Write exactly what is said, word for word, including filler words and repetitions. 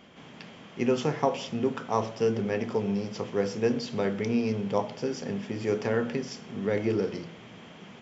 it also helps look after the medical needs of residents by bringing in doctors and physiotherapists regularly